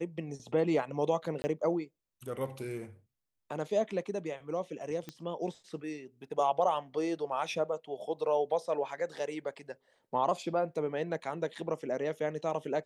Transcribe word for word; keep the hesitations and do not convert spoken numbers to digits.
بالنسبه لي يعني الموضوع كان غريب قوي. جربت ايه؟ انا في اكله كده بيعملوها في الارياف اسمها قرص بيض، بتبقى عباره عن بيض ومعاه شبت وخضره وبصل وحاجات غريبه كده. ما اعرفش بقى انت بما انك عندك خبره في الارياف يعني تعرف الاكل